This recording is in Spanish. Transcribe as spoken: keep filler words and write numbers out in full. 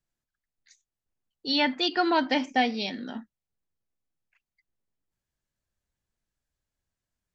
¿Y a ti cómo te está yendo?